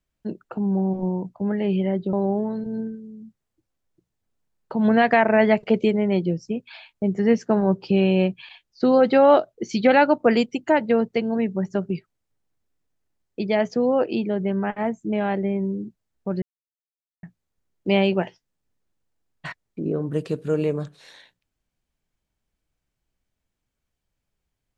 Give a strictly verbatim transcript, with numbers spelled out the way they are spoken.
como, como le dijera yo, un, como una agarralla que tienen ellos, ¿sí? Entonces, como que subo yo, si yo le hago política, yo tengo mi puesto fijo y ya subo y los demás me valen, por, me da igual. Y hombre, qué problema.